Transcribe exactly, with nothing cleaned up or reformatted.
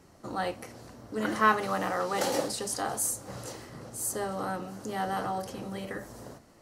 Like, we didn't have anyone at our wedding, it was just us. So, um, yeah, that all came later.